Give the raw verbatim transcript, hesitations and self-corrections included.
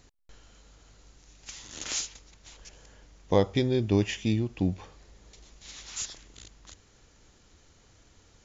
папины дочки ютуб